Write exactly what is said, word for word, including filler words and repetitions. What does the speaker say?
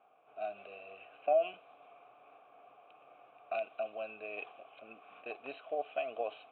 and the foam, and, and when the, when the this whole thing goes